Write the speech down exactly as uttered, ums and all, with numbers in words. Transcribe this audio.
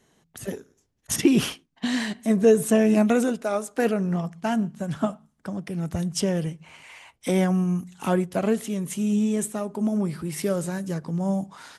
Se- Sí, entonces se veían resultados, pero no tanto, ¿no? Como que no tan chévere. Em, ahorita recién sí he estado como muy juiciosa, ya como